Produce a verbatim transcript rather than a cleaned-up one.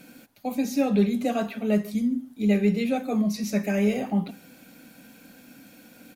Professeur de littérature latine, il avait déjà commencé sa carrière en tant